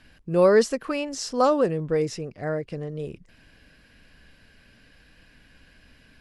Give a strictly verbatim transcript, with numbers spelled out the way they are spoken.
Nor is the Queen slow in embracing Eric and Enid.